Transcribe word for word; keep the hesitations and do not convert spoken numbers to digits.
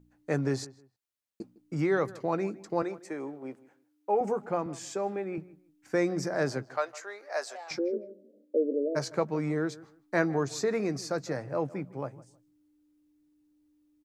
And this year of twenty twenty-two, we've overcome so many things as a country, as a church, over the last couple of years, and we're sitting in such a healthy place.